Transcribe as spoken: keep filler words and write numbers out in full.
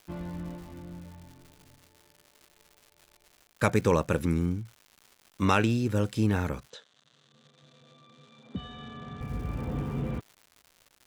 Kapitola první. Malý velký národ.